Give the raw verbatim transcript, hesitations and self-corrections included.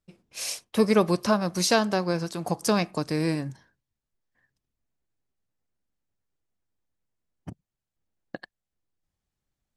독일어 못하면 무시한다고 해서 좀 걱정했거든.